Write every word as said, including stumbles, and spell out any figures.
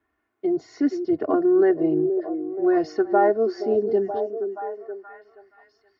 insisted on living where survival seemed impossible.